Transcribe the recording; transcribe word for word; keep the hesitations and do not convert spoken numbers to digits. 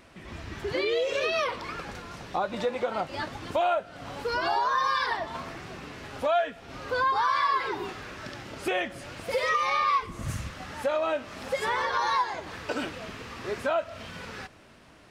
हाथ नीचे नहीं करना। फोर फाइव सिक्स सेवन एक साथ